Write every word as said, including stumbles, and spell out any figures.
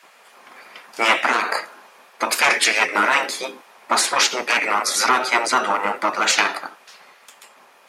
Nie tak, potwierdził jednoręki, posłusznie biegnąc wzrokiem za dłonią Podlasiaka.